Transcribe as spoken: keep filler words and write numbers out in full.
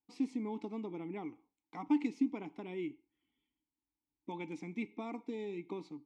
No sé si me gusta tanto para mirarlo. Capaz que sí para estar ahí. Porque te sentís parte y cosas.